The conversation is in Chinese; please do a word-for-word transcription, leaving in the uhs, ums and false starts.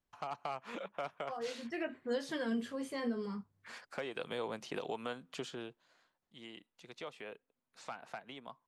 哈哈哈哈，不好意思，这个词是能出现的吗？可以的，没有问题的。我们就是以这个教学反反例嘛。